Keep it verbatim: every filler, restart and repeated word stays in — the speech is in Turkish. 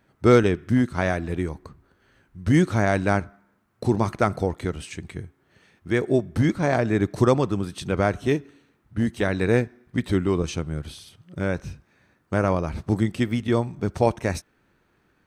Böyle büyük hayalleri yok. Büyük hayaller kurmaktan korkuyoruz çünkü. Ve o büyük hayalleri kuramadığımız için de belki büyük yerlere bir türlü ulaşamıyoruz. Evet, merhabalar. Bugünkü videom ve podcast